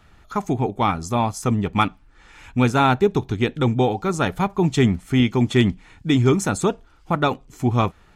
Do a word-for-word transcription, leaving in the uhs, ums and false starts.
khắc phục hậu quả do xâm nhập mặn. Ngoài ra, tiếp tục thực hiện đồng bộ các giải pháp công trình, phi công trình, định hướng sản xuất, hoạt động phù hợp